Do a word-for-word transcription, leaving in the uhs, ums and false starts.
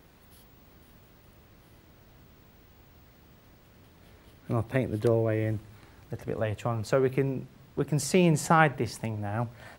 And I'll paint the doorway in a little bit later on. So we can we can see inside this thing now.